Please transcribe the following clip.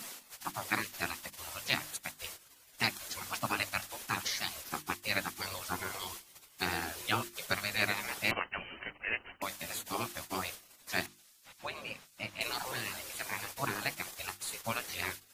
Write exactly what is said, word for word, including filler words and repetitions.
apparentemente della tecnologia, aspetti tecnici, ma questo vale per tutta la scienza, a partire da quello usano eh, gli occhi per vedere la materia, poi il telescopio, poi, cioè, quindi è, è normale, mi sembra naturale che anche la psicologia